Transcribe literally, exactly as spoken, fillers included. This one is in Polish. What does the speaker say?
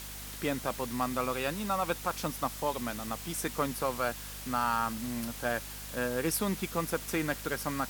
wpięta pod Mandalorianina, nawet patrząc na formę, na napisy końcowe, na te rysunki koncepcyjne, które są na